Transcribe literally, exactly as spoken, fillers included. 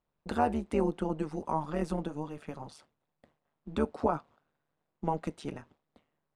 graviter autour de vous en raison de vos références. De quoi manque-t-il?